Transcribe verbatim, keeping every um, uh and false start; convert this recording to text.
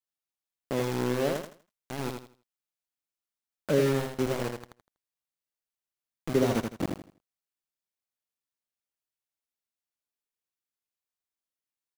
ايوه ايوه بالعربي بالعربي